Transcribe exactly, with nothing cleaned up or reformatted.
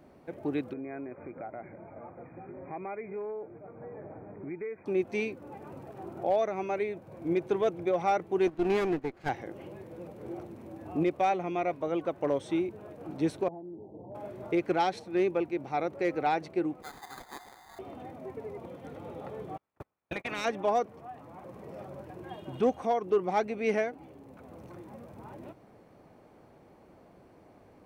पूरी दुनिया ने स्वीकारा है। हमारी जो विदेश नीति और हमारी मित्रवत व्यवहार पूरी दुनिया में देखा है। नेपाल हमारा बगल का पड़ोसी, जिसको हम एक राष्ट्र नहीं बल्कि भारत का एक राज्य के रूप में, लेकिन आज बहुत दुख और दुर्भाग्य भी है